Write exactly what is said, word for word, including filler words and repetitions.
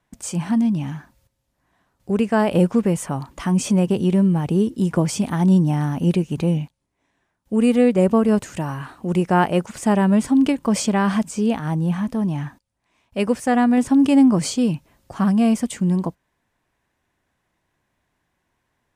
하지 하느냐. 우리가 애굽에서 당신에게 이른 말이 이것이 아니냐 이르기를 우리를 내버려 두라. 우리가 애굽 사람을 섬길 것이라 하지 아니하더냐. 애굽 사람을 섬기는 것이 광야에서 죽는 것